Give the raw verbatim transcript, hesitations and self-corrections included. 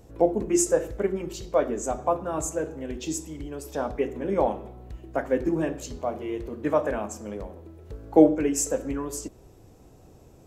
Pokud byste v prvním případě za patnáct let měli čistý výnos třeba pět milionů, tak ve druhém případě je to devatenáct milionů. Koupili jste v minulosti